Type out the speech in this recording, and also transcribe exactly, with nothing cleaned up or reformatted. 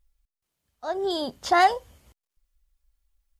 언니, 전